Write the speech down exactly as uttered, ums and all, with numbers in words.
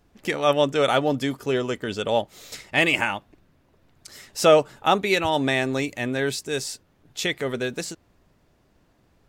I won't do it. I won't do clear liquors at all. Anyhow, so I'm being all manly, and there's this chick over there. This is